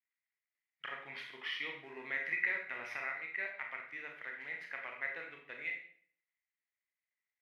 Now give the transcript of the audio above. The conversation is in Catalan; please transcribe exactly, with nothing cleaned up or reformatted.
Reconstrucció volumètrica de la ceràmica a partir de fragments que permeten d'obtenir